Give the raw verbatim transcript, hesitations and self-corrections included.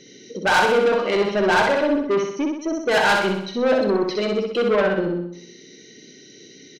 war jedoch eine Verlagerung des Sitzes der Agentur notwendig geworden.